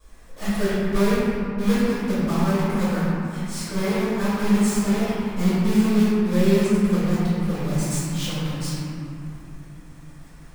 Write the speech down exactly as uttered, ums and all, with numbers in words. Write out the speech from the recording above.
And for the burden, look the body cover, square up in the sky, and evenly raised the left for West's shoulders.